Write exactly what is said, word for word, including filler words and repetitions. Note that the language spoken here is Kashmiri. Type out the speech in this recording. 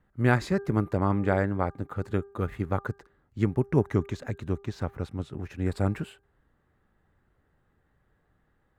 مےٚ آسیا تمن تمام جاین واتنہٕ خٲطرٕ کٲفی وقت یم بہٕ ٹوکیو کس اکہ دۄہ کس سفرس منٛز وُچھُن یژھان چھُس؟